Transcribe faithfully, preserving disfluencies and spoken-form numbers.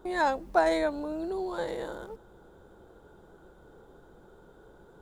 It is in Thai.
อยากไปกับมึงด้วยอ่ะ